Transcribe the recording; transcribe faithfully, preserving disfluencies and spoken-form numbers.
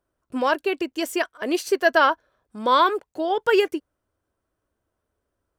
Market इत्यस्य अनिश्चितता मां कोपयति।